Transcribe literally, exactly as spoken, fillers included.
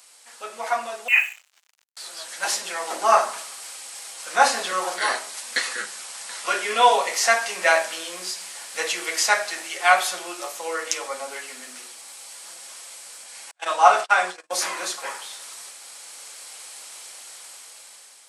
But Muhammad was the messenger of Allah. The messenger of Allah. But you know, accepting that means that you've accepted the absolute authority of another human being. And a lot of times in Muslim discourse,